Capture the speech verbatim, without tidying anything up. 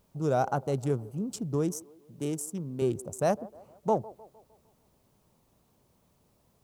durar até dia vinte e dois desse mês, tá certo? Bom,